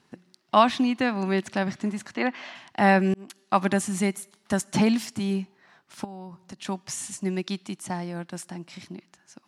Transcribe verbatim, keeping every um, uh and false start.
anschneiden, wo wir jetzt, glaube ich, diskutieren. Ähm, aber dass es jetzt dass die Hälfte von den Jobs es nicht mehr gibt in zehn Jahren, das denke ich nicht. Also.